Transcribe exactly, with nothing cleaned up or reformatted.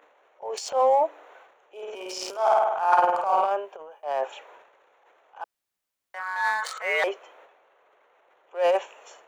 Also, it is not uncommon to have breath